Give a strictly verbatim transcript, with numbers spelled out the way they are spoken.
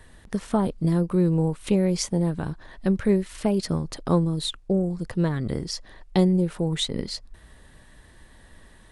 The fight now grew more furious than ever and proved fatal to almost all the commanders and their forces.